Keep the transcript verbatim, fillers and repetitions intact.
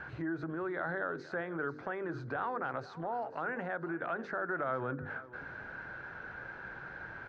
Here's Amelia Earhart saying that her plane is down on a small, uninhabited, uncharted island.